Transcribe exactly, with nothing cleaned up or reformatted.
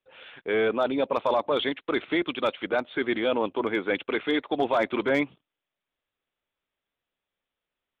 É, na linha para falar com a gente, prefeito de Natividade, Severiano Antônio Rezende. Prefeito, como vai? Tudo bem?